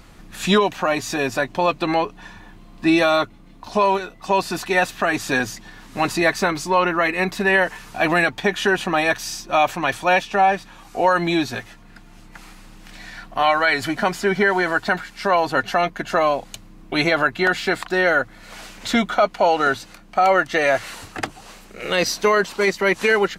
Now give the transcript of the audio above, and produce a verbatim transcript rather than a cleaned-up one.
fuel prices. I pull up the mo the uh, clo closest gas prices. Once the X M is loaded right into there, I bring up pictures from my X uh, from my flash drives or music. All right, as we come through here, we have our temperature controls, our trunk control. We have our gear shift there, two cup holders, power jack, nice storage space right there, which